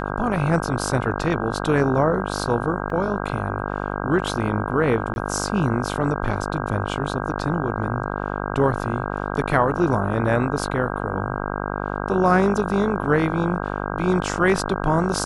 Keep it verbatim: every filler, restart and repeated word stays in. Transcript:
Upon a handsome center table stood a large silver oil can, richly engraved with scenes from the past adventures of the Tin Woodman, Dorothy, the Cowardly Lion, and the Scarecrow. The lines of the engraving being traced upon the